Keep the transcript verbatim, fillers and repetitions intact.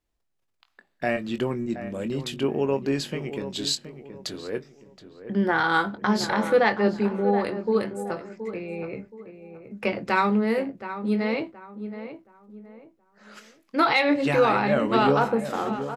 And you don't need money to do all of these things. You can just do it. Nah, I, I feel like there'd be more important stuff to get down with, you know? Not everything Yeah, I know, duo, but but other stuff.